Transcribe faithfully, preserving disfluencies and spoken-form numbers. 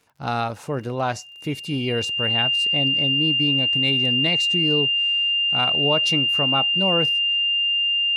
uh, for the last fifty years, perhaps. And, and me being a Canadian next to you, uh, watching from up north,